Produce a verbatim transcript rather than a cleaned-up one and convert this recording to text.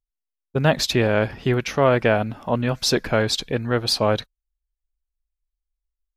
The next year he would try again on the opposite coast in Riverside.